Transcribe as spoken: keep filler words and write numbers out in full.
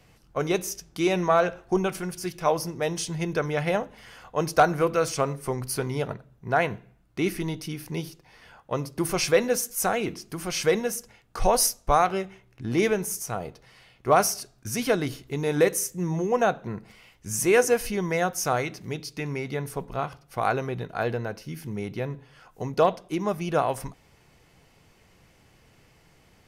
Und jetzt gehen mal hundertfünfzigtausend Menschen hinter mir her und dann wird das schon funktionieren. Nein, definitiv nicht. Und du verschwendest Zeit, du verschwendest kostbare Lebenszeit. Du hast sicherlich in den letzten Monaten sehr, sehr viel mehr Zeit mit den Medien verbracht, vor allem mit den alternativen Medien, um dort immer wieder auf dem